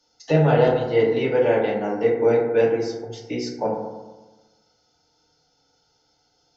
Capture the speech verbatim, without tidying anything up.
Sistema eragile librearen aldekoek, berriz, guztiz kontra.